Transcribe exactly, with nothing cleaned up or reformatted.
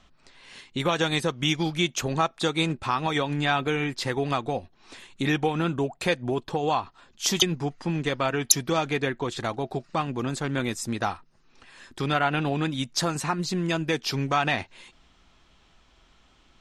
이 과정에서 미국이 종합적인 방어 역량을 제공하고 일본은 로켓 모터와 추진 부품 개발을 주도하게 될 것이라고 국방부는 설명했습니다. 두 나라는 오는 이천삼십 년대 중반에